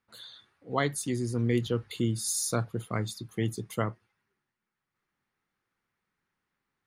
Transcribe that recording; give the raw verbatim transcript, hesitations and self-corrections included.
White uses a major peace sacrifice to create a trap.